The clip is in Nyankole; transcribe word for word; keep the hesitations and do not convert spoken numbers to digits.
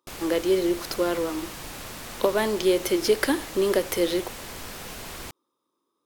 nga riri kutwarwamu oba ndyetegyeka ninga teriri